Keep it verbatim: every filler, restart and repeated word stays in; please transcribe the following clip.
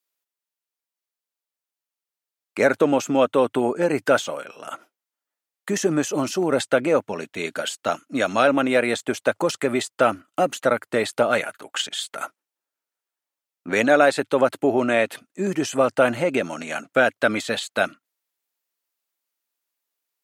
Kertomus muotoutuu eri tasoilla. Kysymys on suuresta geopolitiikasta ja maailmanjärjestystä koskevista abstrakteista ajatuksista. Venäläiset ovat puhuneet Yhdysvaltain hegemonian päättämisestä,